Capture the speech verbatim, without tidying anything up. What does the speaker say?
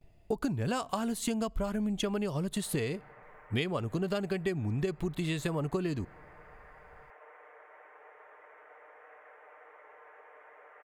ఒక నెల ఆలస్యంగా ప్రారంభించామని ఆలోచిస్తే, మేం అనుకున్నదానికంటే ముందే పూర్తి చేసాం అనుకోలేదు.